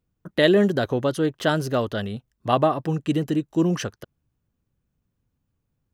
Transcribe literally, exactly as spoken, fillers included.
Talent दाखोवपाचो एक chance गावता न्ही, बाबा आपूण कितें तरी करूंक शकता.